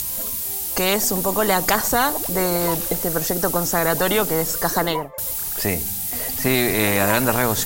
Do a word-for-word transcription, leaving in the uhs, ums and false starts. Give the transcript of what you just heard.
que es un poco la casa de este proyecto consagratorio que es Caja Negra. Sí, sí, eh, a grandes rasgos